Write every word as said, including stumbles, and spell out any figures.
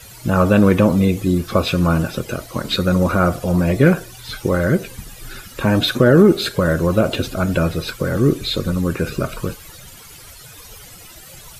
Now then we don't need the plus or minus at that point. So then we'll have omega squared times square root squared. Well, that just undoes a square root. So then we're just left with